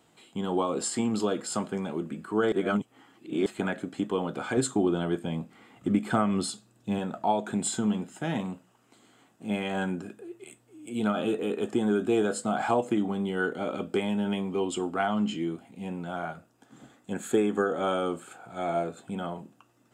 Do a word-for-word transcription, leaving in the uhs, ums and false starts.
you know, while it seems like something that would be great, they got to connect with people I went to high school with and everything, it becomes an all-consuming thing. And, you know, at, at the end of the day, that's not healthy when you're uh, abandoning those around you in uh, in favor of, uh, you know,